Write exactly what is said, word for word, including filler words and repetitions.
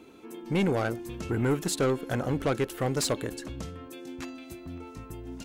Meanwhile, remove the stove and unplug it from the socket.